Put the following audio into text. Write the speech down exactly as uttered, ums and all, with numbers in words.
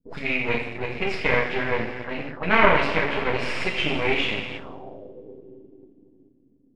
see with, with his character, and, and not only his character, but his situation.